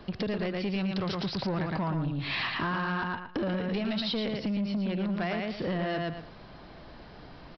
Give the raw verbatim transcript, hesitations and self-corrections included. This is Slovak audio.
Niektoré veci viem trošku skôr ako oni. A e, viem ešte si myslím jednu vec, e,